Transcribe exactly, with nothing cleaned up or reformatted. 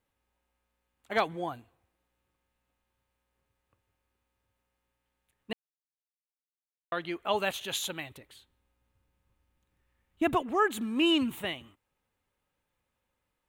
I got one. Now, argue, oh, that's just semantics. Yeah, but words mean things.